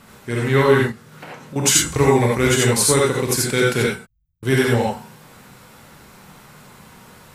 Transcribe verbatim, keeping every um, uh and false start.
jer mi ovim uči, prvo unapređujemo svoje kapacitete, vidimo